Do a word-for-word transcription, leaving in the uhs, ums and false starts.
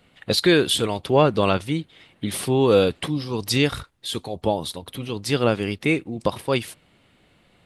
Est-ce que, selon toi, dans la vie, il faut euh, toujours dire ce qu'on pense, donc toujours dire la vérité, ou parfois il faut